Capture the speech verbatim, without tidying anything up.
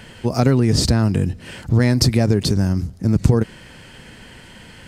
utterly astounded, ran together to them in the port.